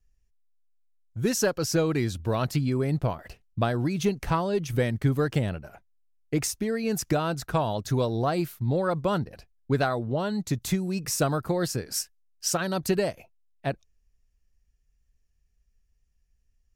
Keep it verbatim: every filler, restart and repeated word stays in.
This episode is brought to you in part by Regent College, Vancouver, Canada. Experience God's call to a life more abundant with our one to two week summer courses. Sign up today at